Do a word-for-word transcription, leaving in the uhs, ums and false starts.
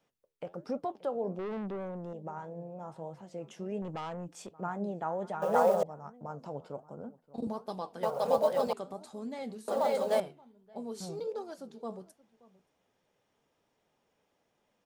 약간 불법적으로 모은 돈이 많아서 사실 주인이 많이 치, 많이 나오지 않는 경우가 나- 많다고 들었거든. 어 맞다 맞다. 야 맞다, 그러고 맞다. 야, 보니까 나 전에 뉴스 봤는데 어뭐 응. 신림동에서 누가 뭐